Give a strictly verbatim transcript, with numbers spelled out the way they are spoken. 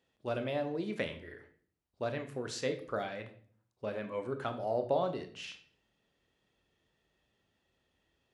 Let a man leave anger. Let him forsake pride. Let him overcome all bondage.